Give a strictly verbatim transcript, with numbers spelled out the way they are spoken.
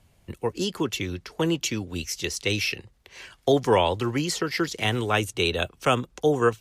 or equal to twenty-two weeks gestation. Overall, the researchers analyzed data from over